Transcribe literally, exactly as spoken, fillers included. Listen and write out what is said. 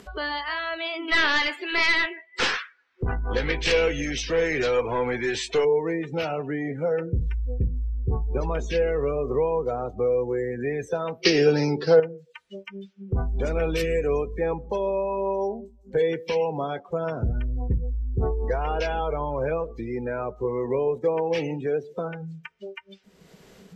but I'm an honest man. Let me tell you straight up, homie, this story's not rehearsed. Done my share of drogas, but with this I'm feeling cursed. Done a little tempo, paid for my crime. Got out on healthy, now parole's going just fine.